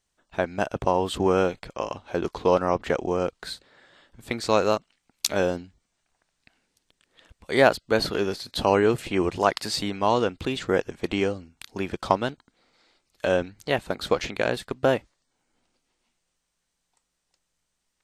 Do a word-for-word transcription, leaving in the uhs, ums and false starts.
how metaballs work, or how the cloner object works, and things like that. Um, but yeah, that's basically the tutorial. If you would like to see more, then please rate the video and leave a comment. Um, yeah, thanks for watching, guys. Goodbye.